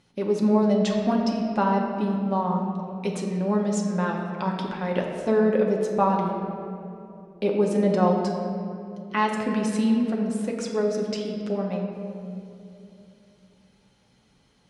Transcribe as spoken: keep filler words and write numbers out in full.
It was more than twenty-five feet long. Its enormous mouth occupied a third of its body. It was an adult, as could be seen from the six rows of teeth forming.